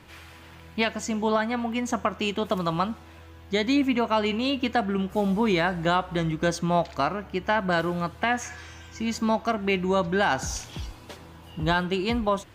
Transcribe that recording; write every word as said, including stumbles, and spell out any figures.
Ya, kesimpulannya mungkin seperti itu teman-teman. Jadi video kali ini kita belum combo ya, Gap dan juga Smoker. Kita baru ngetes si Smoker B dua belas, gantiin pos